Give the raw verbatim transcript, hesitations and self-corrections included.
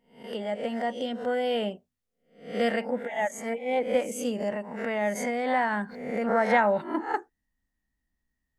ella tenga tiempo de, de recuperarse, de, de, sí, de recuperarse de la, del guayabo.